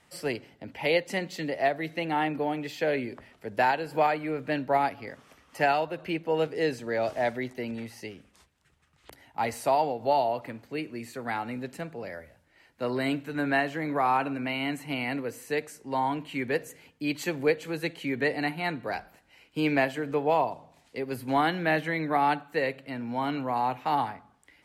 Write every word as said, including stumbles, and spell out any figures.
closely and pay attention to everything I am going to show you, for that is why you have been brought here. Tell the people of Israel everything you see. I saw a wall completely surrounding the temple area. The length of the measuring rod in the man's hand was six long cubits, each of which was a cubit and a handbreadth. He measured the wall. It was one measuring rod thick and one rod high.